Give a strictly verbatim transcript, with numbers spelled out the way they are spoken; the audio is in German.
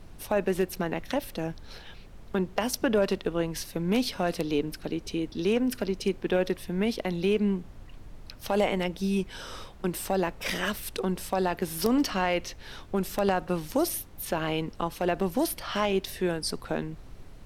Vollbesitz meiner Kräfte. Und das bedeutet übrigens für mich heute Lebensqualität. Lebensqualität bedeutet für mich ein Leben voller Energie und voller Kraft und voller Gesundheit und voller Bewusstsein, auch voller Bewusstheit führen zu können.